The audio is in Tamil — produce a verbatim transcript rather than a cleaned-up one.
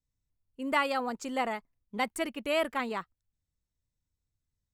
இந்தாய்யா உன் சில்லற, நச்சரிக்கிட்டே இருக்கான்யா.